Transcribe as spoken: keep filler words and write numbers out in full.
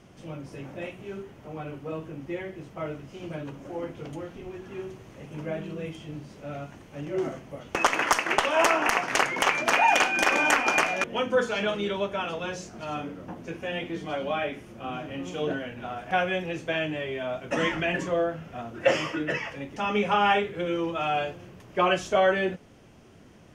I want to say thank you. I want to welcome Derek as part of the team. I look forward to working with you, and congratulations uh, on your hard part. Wow. One person I don't need to look on a list um, to thank is my wife uh, and children. Uh, Kevin has been a, uh, a great mentor. Um, thank you. Thank you. Tommy Hyde, who uh, got us started.